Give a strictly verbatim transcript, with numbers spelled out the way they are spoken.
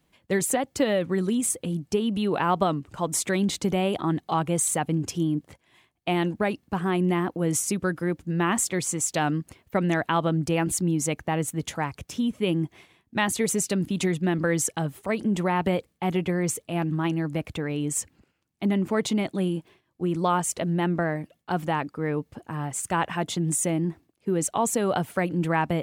They're set to release a debut album called Strange Today on August seventeenth. And right behind that was supergroup Master System from their album Dance Music. That is the track Teething. Master System features members of Frightened Rabbit, Editors, and Minor Victories. And unfortunately, we lost a member of that group, uh, Scott Hutchinson, who is also of Frightened Rabbit